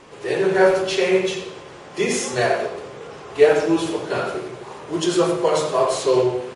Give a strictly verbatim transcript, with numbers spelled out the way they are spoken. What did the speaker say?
Then you have to change this method, get rules for country, which is of course not so